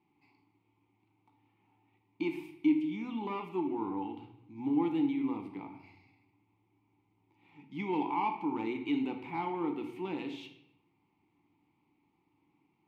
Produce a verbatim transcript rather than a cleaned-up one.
If, if you love the world more than you love God, you will operate in the power of the flesh